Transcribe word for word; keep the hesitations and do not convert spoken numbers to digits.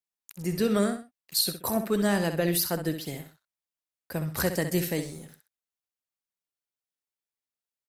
Des deux mains, elle se cramponna à la balustrade de pierre, comme prête à défaillir.